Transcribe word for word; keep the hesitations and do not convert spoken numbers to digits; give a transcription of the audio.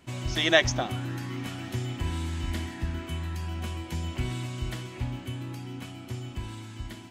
See you next time.